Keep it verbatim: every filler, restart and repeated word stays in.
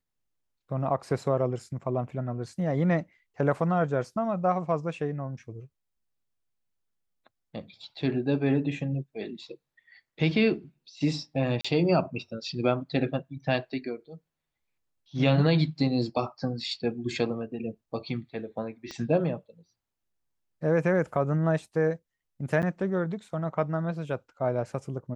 Sonra aksesuar alırsın falan filan alırsın. Ya yine telefonu harcarsın ama daha fazla şeyin olmuş olur. Yani iki türlü de böyle düşündük böyle işte. Peki siz e, şey mi yapmıştınız? Şimdi ben bu telefon internette gördüm. Hı hı. Yanına gittiniz, baktınız işte buluşalım edelim, bakayım bir telefona gibisinden mi yaptınız? Evet evet, kadınla işte internette gördük. Sonra kadına mesaj attık hala satılık mı